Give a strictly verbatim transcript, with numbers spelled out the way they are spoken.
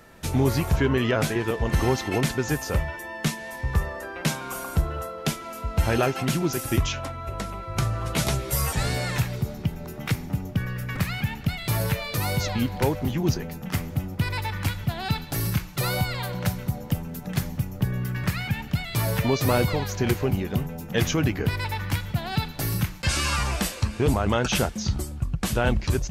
Musik für Milliardäre und Großgrundbesitzer. Highlife Music Beach. Speedboat Music. Muss mal kurz telefonieren, entschuldige. Hör mal mein Schatz. Dein Quiz